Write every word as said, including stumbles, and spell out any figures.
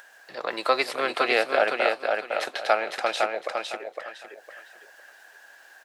だからにかげつぶんとりあえずあるからちょっと楽しもうか楽しもうか